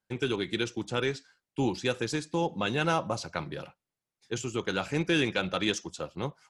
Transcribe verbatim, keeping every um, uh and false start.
lo que quiere escuchar es, tú, si haces esto, mañana vas a cambiar. Eso es lo que a la gente le encantaría escuchar, ¿no?